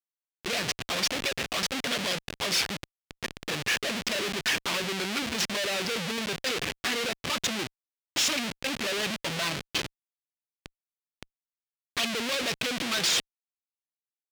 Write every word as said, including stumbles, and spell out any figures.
Yeah, I was thinking, I was thinking about us. Let me tell you, I was in the mood this morning. I was just doing the thing, and it occurred to me. So you think you're ready for marriage? And the word that came to my soul